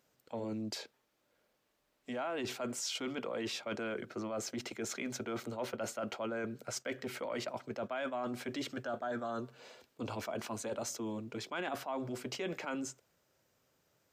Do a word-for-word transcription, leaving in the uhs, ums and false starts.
Und ja, ich fand es schön, mit euch heute über sowas Wichtiges reden zu dürfen. Hoffe, dass da tolle Aspekte für euch auch mit dabei waren, für dich mit dabei waren und hoffe einfach sehr, dass du durch meine Erfahrung profitieren kannst.